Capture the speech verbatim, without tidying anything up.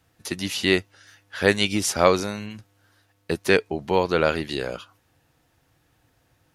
édifié Rennigishausen était au bord de la rivière.